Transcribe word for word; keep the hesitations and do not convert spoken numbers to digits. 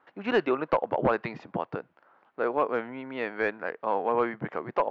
usually they only talk about what they think is important. Like what when me me and Van like oh why why we break up, we talk